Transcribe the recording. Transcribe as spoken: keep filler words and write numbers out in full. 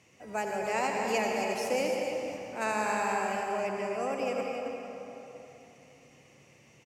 valorar y agradecer al gobernador y a los